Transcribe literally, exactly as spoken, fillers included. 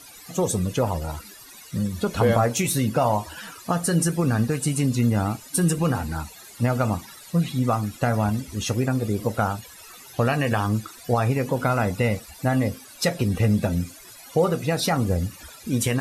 做什么就好了、啊，嗯，就坦白据实以告啊。啊，政治不难，对基进军啊，政治不难啊。你要干嘛？我希望台湾有属于咱个国家，和咱的人活迄个国家内底，咱的接近天堂，活得比较像人。以前呢。